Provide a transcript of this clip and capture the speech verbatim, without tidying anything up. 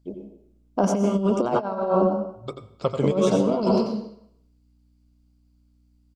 Tá sendo muito legal. Da, da Tô primeira vez. gostando muito.